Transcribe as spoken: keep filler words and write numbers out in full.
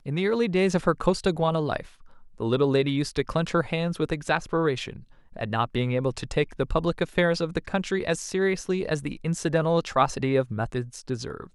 In the early days of her Costaguana life, the little lady used to clench her hands with exasperation at not being able to take the public affairs of the country as seriously as the incidental atrocity of methods deserved.